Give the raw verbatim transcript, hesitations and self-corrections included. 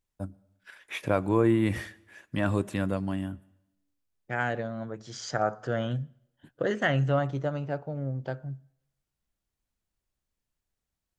Estragou aí minha rotina da manhã. Caramba, que chato, hein? Pois é, então aqui também tá com, tá com